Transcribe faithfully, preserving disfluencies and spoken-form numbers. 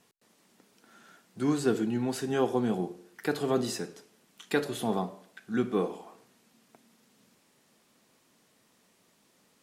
douze avenue Monseigneur Romero, quatre-vingt-dix-sept, quatre cent vingt, Le Port.